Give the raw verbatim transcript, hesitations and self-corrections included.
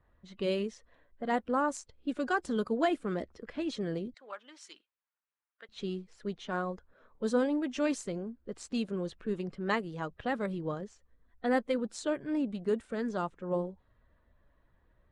gaze that at last he forgot to look away from it occasionally toward Lucy. But she, sweet child, was only rejoicing that Stephen was proving to Maggie how clever he was, and that they would certainly be good friends after all.